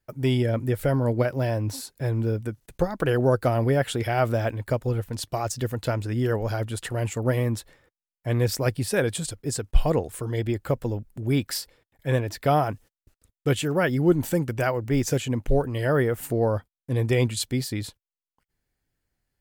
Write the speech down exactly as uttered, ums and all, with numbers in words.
the um, the ephemeral wetlands and the, the, the property I work on, we actually have that in a couple of different spots at different times of the year. We'll have just torrential rains. And it's like you said, it's just a, it's a puddle for maybe a couple of weeks and then it's gone. But you're right. You wouldn't think that that would be such an important area for an endangered species.